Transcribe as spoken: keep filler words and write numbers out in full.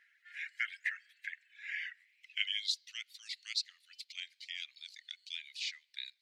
Been a terrific thing. And his first press conference playing the piano, I think I played a Chopin.